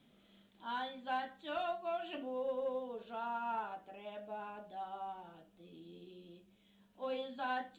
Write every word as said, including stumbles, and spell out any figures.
ай за цього ж мужа треба дати, ой за